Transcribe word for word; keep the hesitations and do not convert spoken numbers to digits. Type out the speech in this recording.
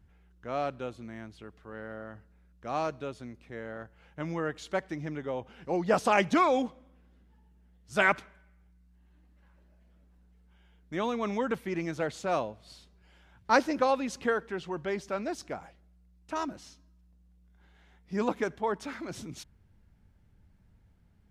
God doesn't answer prayer. God doesn't care. And we're expecting Him to go, oh, yes, I do. Zap. The only one we're defeating is ourselves. I think all these characters were based on this guy, Thomas. You look at poor Thomas and